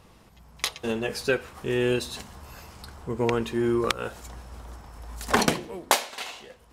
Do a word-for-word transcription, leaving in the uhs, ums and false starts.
And the next step is we're going to uh, oh shit